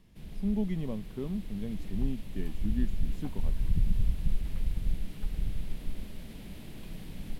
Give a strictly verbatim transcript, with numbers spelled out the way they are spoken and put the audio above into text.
승고기니만큼 굉장히 재미있게 즐길 수 있을 것 같아요.